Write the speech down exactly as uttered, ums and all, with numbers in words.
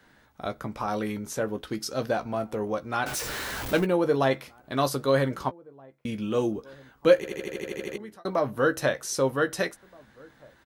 uh, compiling several tweaks of that month or whatnot. Let me know what they like, and also go ahead and comment below. But we're talking about Vertex. So Vertex